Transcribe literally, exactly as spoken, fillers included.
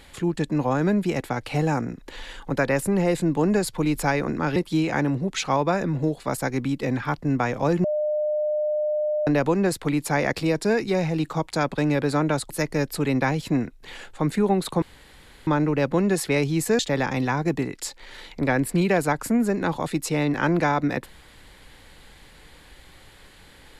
fluteten Räumen wie etwa Kellern. Unterdessen helfen Bundespolizei und Marine je einem Hubschrauber im Hochwassergebiet in Hatten bei Olden. Der Bundespolizei erklärte, ihr Helikopter bringe besonders Säcke zu den Deichen. Vom Führungskommando der Bundeswehr hieß es, stelle ein Lagebild. In ganz Niedersachsen sind nach offiziellen Angaben etwa